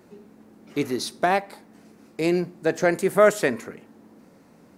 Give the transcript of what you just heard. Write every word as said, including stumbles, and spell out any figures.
It is back in the twenty-first century.